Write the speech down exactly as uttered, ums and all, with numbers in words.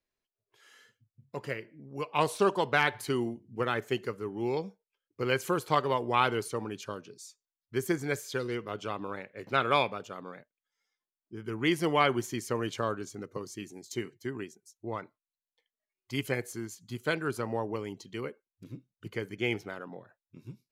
Okay, well, I'll circle back to what I think of the rule, but let's first talk about why there's so many charges. This isn't necessarily about Ja Morant. It's not at all about Ja Morant. The, the reason why we see so many charges in the postseason is two, two reasons. One, defenses, defenders are more willing to do it mm-hmm. because the games matter more. Mm-hmm.